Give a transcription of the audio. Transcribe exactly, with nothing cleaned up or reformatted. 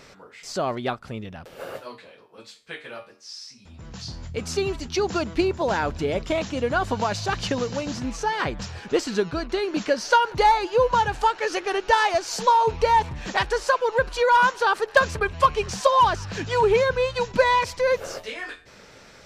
commercial. Sorry, I'll clean it up. Okay, let's pick it up at Seeds. It seems that you good people out there can't get enough of our succulent wings and sides. This is a good thing because someday you motherfuckers are gonna die a slow death after someone rips your arms off and dunks them in fucking sauce. You hear me, you bastards? Damn it.